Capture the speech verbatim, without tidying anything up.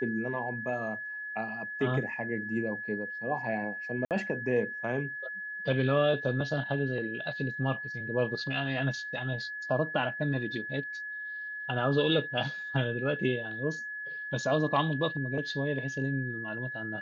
اللي انا اقعد بقى ابتكر اه. حاجه جديده وكده بصراحه، يعني عشان ما بقاش كداب، فاهم. طب اللي هو طب مثلا حاجه زي الافيليت ماركتنج برضه اسمي انا انا انا اتفرجت على كام فيديوهات. انا عاوز اقول لك انا دلوقتي يعني بص، بس عاوز اتعمق بقى في المجالات شويه بحيث الم معلومات عنها.